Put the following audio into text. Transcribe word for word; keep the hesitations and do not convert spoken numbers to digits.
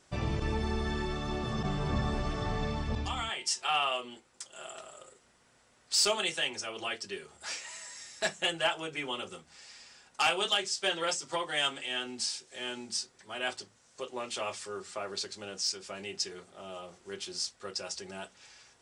All right. Um, uh, so many things I would like to do, and that would be one of them. I would like to spend the rest of the program, and and might have to put lunch off for five or six minutes if I need to. Uh, Rich is protesting that.